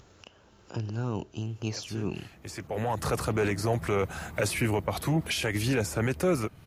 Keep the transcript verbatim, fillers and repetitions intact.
Alone in his room. Et c'est pour moi un très très bel exemple à suivre partout. Chaque ville a sa méthode.